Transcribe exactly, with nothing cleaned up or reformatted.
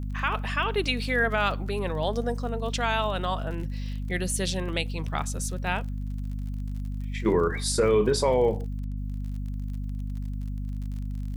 How how did you hear about being enrolled in the clinical trial and all and your decision-making process with that? Sure. So this all